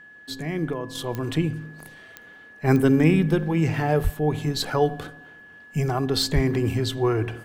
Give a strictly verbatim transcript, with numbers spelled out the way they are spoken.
understand God's sovereignty and the need that we have for his help in understanding his word.